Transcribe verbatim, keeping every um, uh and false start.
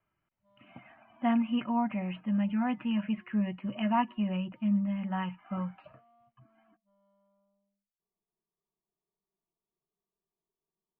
Then he orders the majority of his crew to evacuate in the lifeboats.